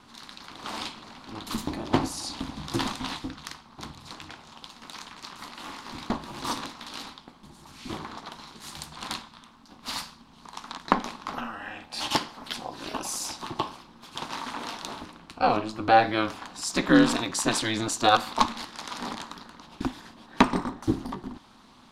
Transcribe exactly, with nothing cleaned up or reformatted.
Goodness. Oh, here's the bag of stickers and accessories and stuff.